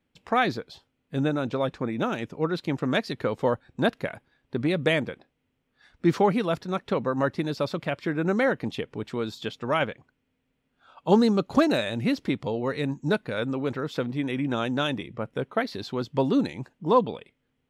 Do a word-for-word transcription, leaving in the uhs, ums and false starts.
prizes. And then on July twenty-ninth, orders came from Mexico for Nootka to be abandoned. Before he left in October, Martinez also captured an American ship, which was just arriving. Only Maquina and his people were in Nootka in the winter of seventeen eighty-nine ninety, but the crisis was ballooning globally.